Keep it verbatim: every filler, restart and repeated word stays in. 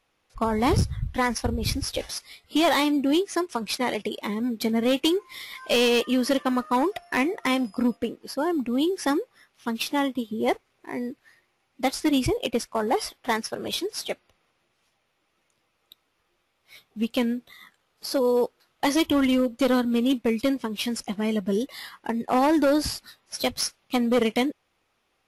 called as transformation steps. Here I am doing some functionality. I am generating a user com account and I am grouping. So I am doing some functionality here, and that's the reason it is called as transformation step. We can, so as I told you, there are many built-in functions available, and all those steps can be written